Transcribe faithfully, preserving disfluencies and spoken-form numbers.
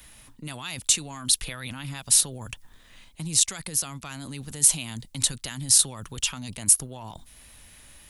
No, I have two arms, Perry, and I have a sword." And he struck his arm violently with his hand and took down his sword, which hung against the wall.